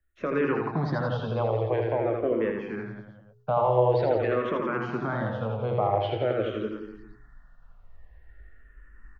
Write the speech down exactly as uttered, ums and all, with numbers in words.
像那种空闲的时间，我就会放在后面去。然后像我平常上班吃饭也是，我会把吃饭的时